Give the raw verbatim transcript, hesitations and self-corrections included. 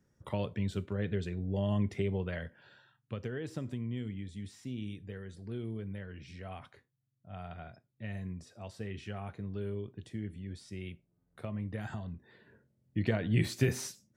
recall it being so bright. There's a long table there, but there is something new. As you see, there is Lou and there is Jacques. Uh, and I'll say Jacques and Lou, the two of you see coming down. You got Eustace